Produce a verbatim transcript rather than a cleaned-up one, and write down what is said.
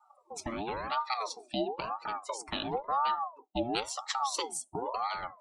Zur jungen Philosophie bei Franziskaner in Massachusetts.